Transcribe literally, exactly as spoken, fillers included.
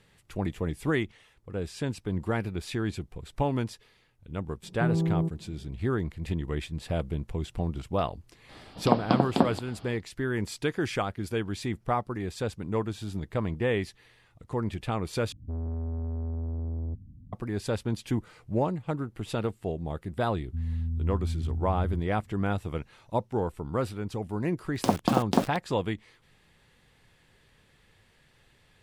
twenty twenty-three, but has since been granted a series of postponements. A number of status conferences and hearing continuations have been postponed as well. Some Amherst residents may experience sticker shock as they receive property assessment notices in the coming days. According to town assessment, property assessments to one hundred percent of full market value. The notices arrive in the aftermath of an uproar from residents over an increase in the town's tax levy,